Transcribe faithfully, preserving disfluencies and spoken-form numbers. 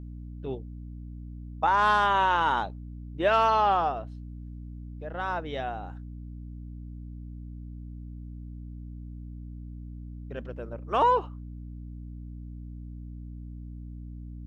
Tú. ¡Fuck! ¡Dios! ¡Qué rabia! ¿Quiere pretender? ¡No!